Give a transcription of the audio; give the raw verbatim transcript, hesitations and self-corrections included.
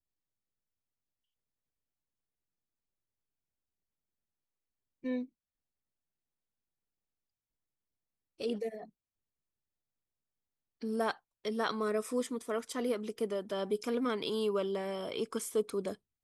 مم. ايه ده؟ لا لا، ما اعرفوش، ما اتفرجتش عليه قبل كده. ده بيتكلم عن ايه ولا ايه قصته ده؟